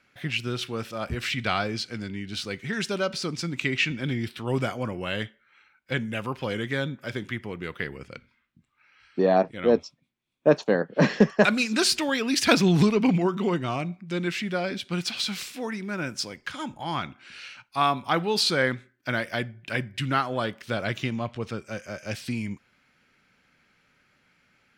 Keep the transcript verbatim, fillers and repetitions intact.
package this with uh, If She Dies, and then you just like, here's that episode in syndication, and then you throw that one away and never play it again, I think people would be okay with it. Yeah, you know? that's that's fair. I mean, this story at least has a little bit more going on than If She Dies, but it's also forty minutes. Like, come on. Um, I will say, and I, I I do not like that I came up with a, a, a theme.